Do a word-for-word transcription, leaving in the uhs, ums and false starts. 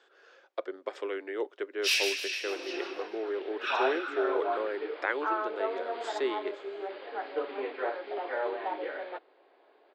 up in Buffalo, New York. W W F holds this show in the Memorial Auditorium for nine thousand, and they uh, see